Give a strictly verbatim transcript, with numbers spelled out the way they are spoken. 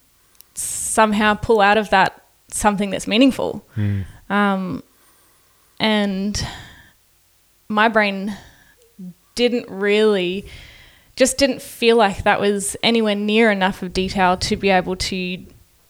somehow pull out of that something that's meaningful. Mm. Um, and my brain didn't really, just didn't feel like that was anywhere near enough of detail to be able to